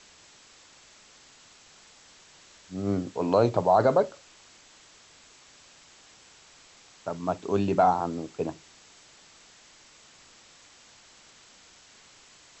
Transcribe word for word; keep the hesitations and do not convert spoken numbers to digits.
امم والله، طب عجبك؟ طب ما تقول لي بقى عنه كده.